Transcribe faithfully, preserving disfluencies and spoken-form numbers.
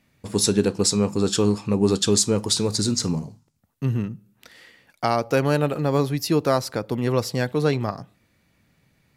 V podstatě takhle jsem jako začal, nebo začali jsme jako s těma cizincema. No. Mm-hmm. A to je moje navazující otázka, to mě vlastně jako zajímá.